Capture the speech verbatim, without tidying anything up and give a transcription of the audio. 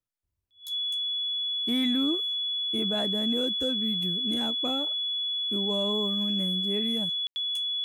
Ìlú Ìbàdàn ni ó tóbi jù ní apá ìwọ̀-oòrùn Nàìjíríà.